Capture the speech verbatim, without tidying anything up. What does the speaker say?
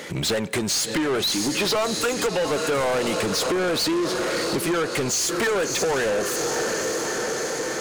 and conspiracy, which is unthinkable that there are any conspiracies. If you're a conspiratorial